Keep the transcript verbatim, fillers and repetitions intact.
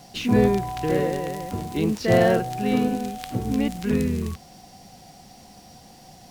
schmückte ihn zärtlich mit Blüh.